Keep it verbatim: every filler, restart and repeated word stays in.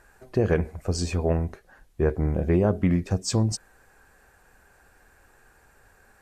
der Rentenversicherung werden Rehabilitations-